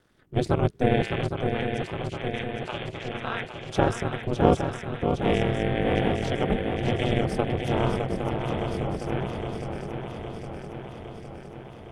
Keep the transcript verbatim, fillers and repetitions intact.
ויש לנו את תשע עשרה נקודות, שגם אני עושה תוצאה.